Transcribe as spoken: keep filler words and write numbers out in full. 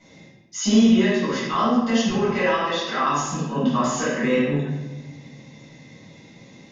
Sie wird durch alte, schnurgerade Straßen und Wasser queren.